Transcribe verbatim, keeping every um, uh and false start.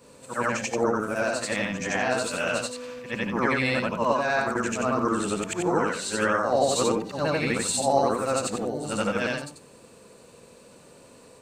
French Quarter Fest and Jazz Fest. And bringing above average numbers of tourists, there are also plenty of smaller festivals and events